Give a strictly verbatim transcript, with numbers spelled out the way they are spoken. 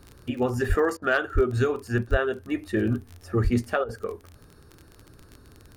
He was the first man who observed the planet Neptune through his telescope.